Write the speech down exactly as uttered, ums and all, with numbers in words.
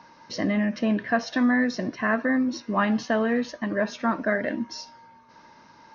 and entertained customers in taverns, wine cellars, and restaurant gardens.